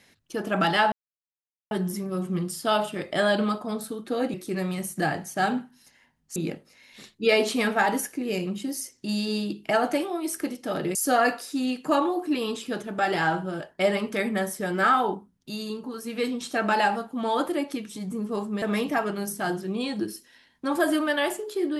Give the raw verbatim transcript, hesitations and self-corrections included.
que eu trabalhava, de desenvolvimento de software, ela era uma consultoria aqui na minha cidade, sabe? Ia. E aí tinha vários clientes e ela tem um escritório. Só que como o cliente que eu trabalhava era internacional e inclusive a gente trabalhava com uma outra equipe de desenvolvimento que também estava nos Estados Unidos, não fazia o menor sentido